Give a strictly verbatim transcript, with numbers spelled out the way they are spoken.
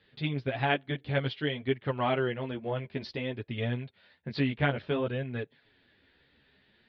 teams that had good chemistry and good camaraderie, and only one can stand at the end. And so you kind of fill it in that